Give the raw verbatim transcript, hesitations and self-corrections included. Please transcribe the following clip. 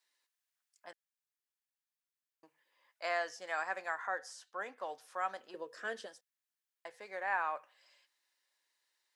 And as you know, having our hearts sprinkled from an evil conscience, I figured out